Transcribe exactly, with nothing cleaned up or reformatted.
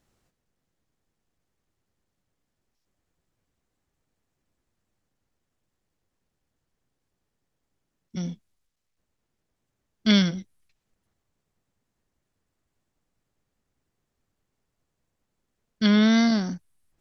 응, 응, 음.